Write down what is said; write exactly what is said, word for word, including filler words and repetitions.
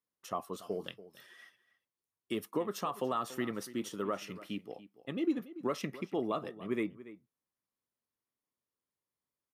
Gorbachev was holding. If Gorbachev allows freedom of speech to the Russian people, and maybe the Russian people love it, maybe they